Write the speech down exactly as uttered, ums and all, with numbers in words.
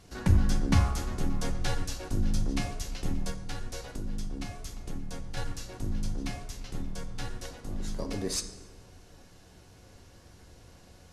Just got the disc.